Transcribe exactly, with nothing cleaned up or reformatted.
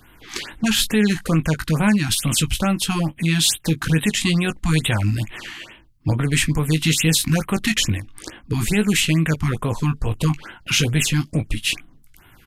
Nasz styl kontaktowania z tą substancją jest krytycznie nieodpowiedzialny. Moglibyśmy powiedzieć, jest narkotyczny, bo wielu sięga po alkohol po to, żeby się upić.